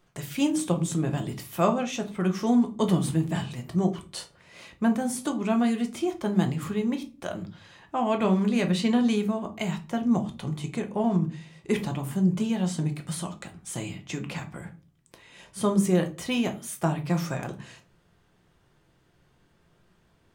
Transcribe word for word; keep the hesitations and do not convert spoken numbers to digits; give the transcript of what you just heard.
Det finns de som är väldigt för köttproduktion och de som är väldigt mot. Men den stora majoriteten människor i mitten, ja, de lever sina liv och äter mat de tycker om utan de funderar så mycket på saken, säger Jude Capper. Som ser tre starka skäl